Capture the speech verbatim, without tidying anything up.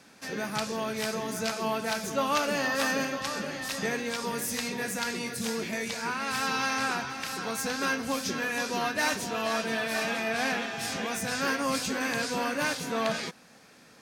به هوای روز عادت داره گریه و سینه زنی تو هیئت واسه من حکم عبادت داره واسه من حکم عبادت داره